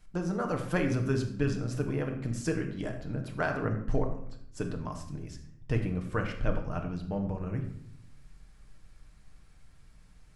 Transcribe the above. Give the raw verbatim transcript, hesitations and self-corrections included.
"There's another phase of this business that we haven't considered yet, and it's rather important," said Demosthenes, taking a fresh pebble out of his bonbonnerie.